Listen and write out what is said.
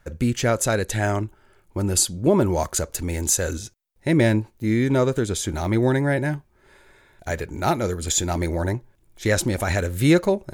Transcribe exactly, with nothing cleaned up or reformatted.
a beach outside of town when this woman walks up to me and says, "Hey man, do you know that there's a tsunami warning right now?" I did not know there was a tsunami warning. She asked me if I had a vehicle